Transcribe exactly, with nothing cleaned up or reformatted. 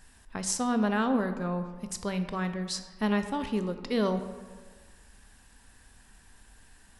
I saw him an hour ago, explained Blinders, and I thought he looked ill.